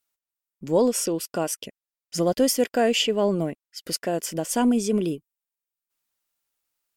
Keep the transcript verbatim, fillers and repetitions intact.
Волосы у сказки золотой сверкающей волной спускаются до самой земли.